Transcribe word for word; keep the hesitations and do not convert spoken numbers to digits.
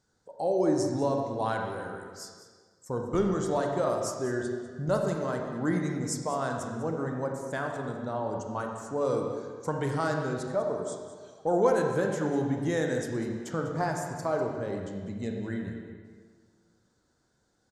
I've always loved libraries. For boomers like us, there's nothing like reading the spines and wondering what fountain of knowledge might flow from behind those covers, or what adventure will begin as we turn past the title page and begin reading.